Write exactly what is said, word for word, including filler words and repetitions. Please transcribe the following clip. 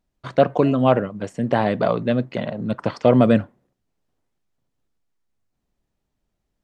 اختار كل مرة، بس انت هيبقى قدامك يعني انك تختار ما بينهم.